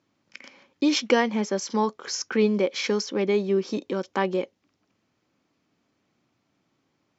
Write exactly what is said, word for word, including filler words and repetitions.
each gun has a small screen that shows whether you hit your target